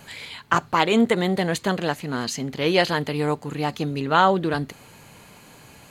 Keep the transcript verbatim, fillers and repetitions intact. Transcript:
aparentemente no están relacionadas entre ellas. La anterior ocurría aquí en Bilbao durante